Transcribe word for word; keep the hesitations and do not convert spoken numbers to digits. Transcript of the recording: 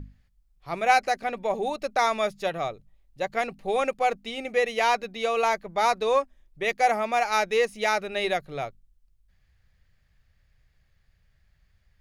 हमरा तखन बहुत तामस चढ़ल जखन फोन पर तीन बेर याद दियौलाक बादो बेकर हमर आदेश याद नहि रखलक।